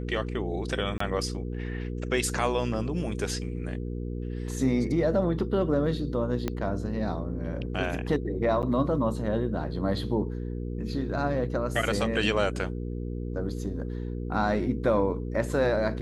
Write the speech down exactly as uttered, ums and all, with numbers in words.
pior que o outro, é um negócio foi escalonando muito, assim, né? Sim, e era muito problemas de donas de casa real, né? É. Quer dizer, real não da nossa realidade, mas tipo, a gente, ai, aquela Qual era a sua cena predileta? da piscina. Ah, então, essa